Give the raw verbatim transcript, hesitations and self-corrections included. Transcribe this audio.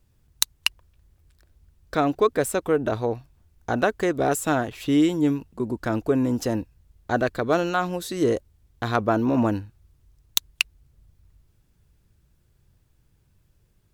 Kanko kɛse koro da hɔ. Adaka ebaasa a hwee nnim gugu kanko no nkyɛn. Adakaba no n'ahosuo yɛ ahaban mono.